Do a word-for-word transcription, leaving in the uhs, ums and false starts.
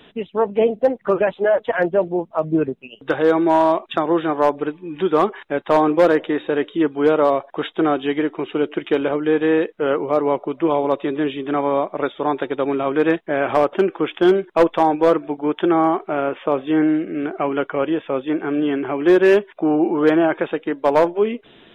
پیشرفت گەیتن کۆگەشتناچە ئەنجام بۆ ئەبیورەتی دەهەیەما چەند ڕۆژان ڕابردوودا تاوانبارێکی سەرەکیە بویەرە کوشتنا جێگری کۆنسولە تورکیا لە هەولێرێ و هەروەکو دوو هاوڵاتیان دێنژی دنەوە ڕێستۆرانتێکە دەبوون لە هەولێرێ هاتن کوشتن ئەو تاوانبار بگوتنا سازیین ئەولەکاریە سازیین ئەمنیین هەولێرێ و وێنەیە کەسێکی بەڵاو بووی